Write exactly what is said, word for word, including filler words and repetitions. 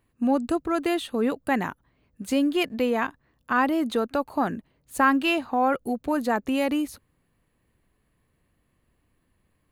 ᱢᱚᱫᱽᱫᱷᱚᱯᱨᱚᱫᱮᱥ ᱦᱳᱭᱳᱜ ᱠᱟᱱᱟ ᱡᱮᱜᱮᱫ ᱨᱮᱭᱟᱜ ᱟᱨᱮ ᱡᱚᱛᱚ ᱠᱷᱚᱱ ᱥᱟᱸᱜᱮ ᱦᱚᱲ ᱩᱯᱚᱡᱟᱹᱛᱤᱭᱟᱹᱨᱤ